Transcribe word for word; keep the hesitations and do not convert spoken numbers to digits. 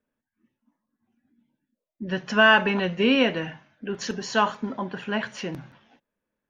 De twa binne deade doe't se besochten om te flechtsjen.